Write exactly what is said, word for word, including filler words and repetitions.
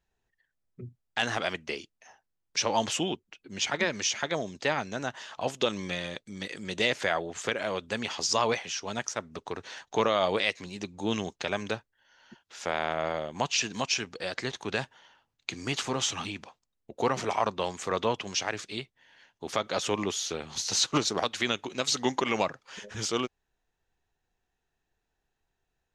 انا هبقى متضايق، مش هبقى مبسوط. مش حاجه مش حاجه ممتعه ان انا افضل م... م... مدافع وفرقه قدامي حظها وحش وانا اكسب بكره كره وقعت من ايد الجون والكلام ده. فماتش ماتش اتلتيكو ده كميه فرص رهيبه، وكره في العارضه وانفرادات ومش عارف ايه، وفجاه سولوس استاذ سولوس بيحط فينا جو- نفس الجون كل مره. سولوس